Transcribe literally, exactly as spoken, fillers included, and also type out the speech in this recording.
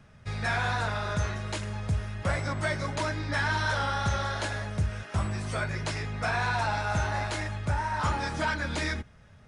Breaker, breaker, one night. I'm just trying to get by. I'm just trying to live.